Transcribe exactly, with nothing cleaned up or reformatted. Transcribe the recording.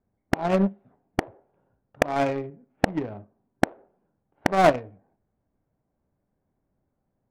eins, drei, vier, zwei,